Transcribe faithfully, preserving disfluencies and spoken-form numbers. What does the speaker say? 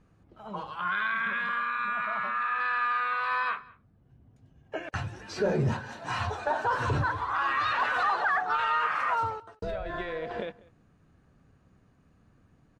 亲爱的，要耶。